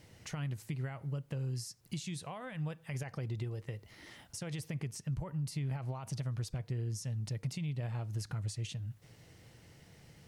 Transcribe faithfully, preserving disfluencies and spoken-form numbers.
trying to figure out what those issues are and what exactly to do with it. So I just think it's important to have lots of different perspectives and to continue to have this conversation.